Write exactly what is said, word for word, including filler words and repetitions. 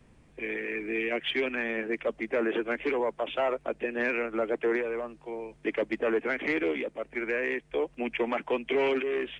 eh, de acciones de capitales extranjeros va a pasar a tener la categoría de banco de capital extranjero, y a partir de esto mucho más controles